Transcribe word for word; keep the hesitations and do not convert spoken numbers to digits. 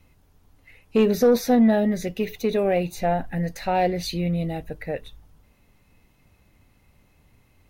He was also known as a gifted orator and a tireless Union advocate.